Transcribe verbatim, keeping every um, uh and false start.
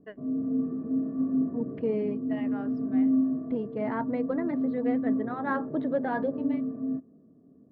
Okay. जाएगा उसमें। ठीक है, आप मेरे को ना मैसेज वगैरह कर देना, और आप कुछ बता दो कि मैं